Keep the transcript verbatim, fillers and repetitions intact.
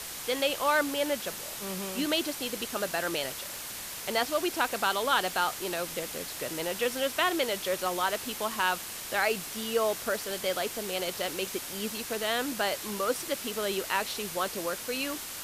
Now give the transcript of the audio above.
then they are manageable. Mm-hmm. You may just need to become a better manager. And that's what we talk about a lot, about, you know, there, there's good managers and there's bad managers. A lot of people have their ideal person that they like to manage that makes it easy for them. But most of the people that you actually want to work for you